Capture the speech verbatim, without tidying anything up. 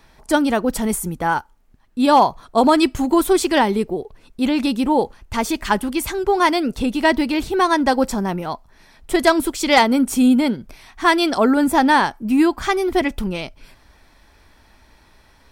정이라고 전했습니다. 이어 어머니 부고 소식을 알리고 이를 계기로 다시 가족이 상봉하는 계기가 되길 희망한다고 전하며 최정숙 씨를 아는 지인은 한인 언론사나 뉴욕 한인회를 통해